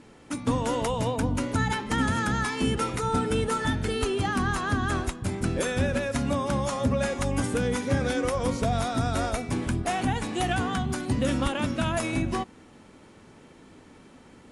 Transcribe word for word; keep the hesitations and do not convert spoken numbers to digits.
Maracaibo con idolatría. Eres noble, dulce y generosa. Eres grande, Maracaibo.